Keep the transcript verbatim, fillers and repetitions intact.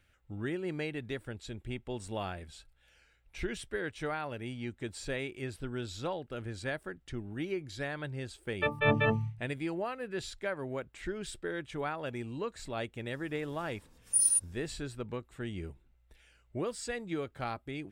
really made a difference in people's lives. True spirituality, you could say, is the result of his effort to re-examine his faith. And if you want to discover what true spirituality looks like in everyday life, this is the book for you. We'll send you a copy